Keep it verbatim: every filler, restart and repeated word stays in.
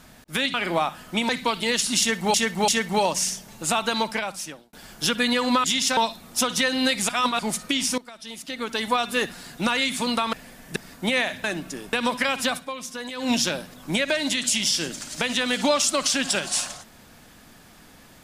wymarła, mimo podnieśli się głos, się głos, się głos za demokracją, żeby nie umarł dzisiaj o codziennych zamachów PiSu, Kaczyńskiego i tej władzy na jej fundament. Nie, demokracja w Polsce nie umrze, nie będzie ciszy, będziemy głośno krzyczeć.